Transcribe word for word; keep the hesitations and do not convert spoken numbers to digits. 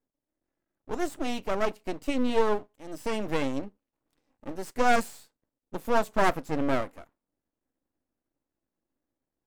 Well, this week I'd like to continue in the same vein and discuss the false prophets in America.